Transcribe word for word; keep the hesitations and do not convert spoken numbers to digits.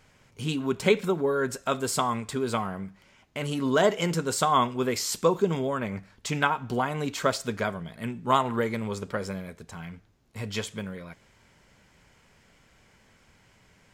He would tape the words of the song to his arm, and he led into the song with a spoken warning to not blindly trust the government. And Ronald Reagan was the president at the time, had just been reelected.